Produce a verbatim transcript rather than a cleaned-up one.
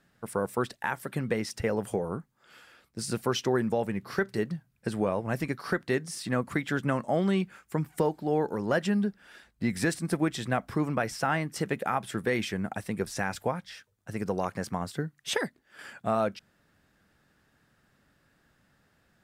for our first African-based tale of horror. This is the first story involving a cryptid as well. When I think of cryptids, you know, creatures known only from folklore or legend, the existence of which is not proven by scientific observation. I think of Sasquatch. I think of the Loch Ness Monster. Sure. Uh,